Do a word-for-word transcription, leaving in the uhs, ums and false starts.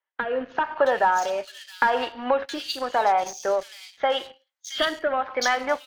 hai un sacco da dare, hai moltissimo talento, sei cento volte meglio